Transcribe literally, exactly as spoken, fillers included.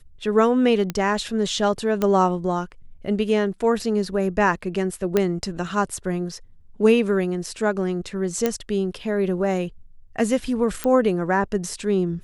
Jerome made a dash from the shelter of the lava block and began forcing his way back against the wind to the hot springs, wavering and struggling to resist being carried away, as if he were fording a rapid stream.